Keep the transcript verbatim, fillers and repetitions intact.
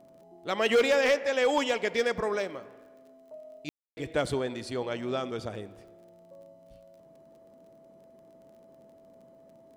La mayoría de gente le huye al que tiene problemas. Y aquí está su bendición ayudando a esa gente.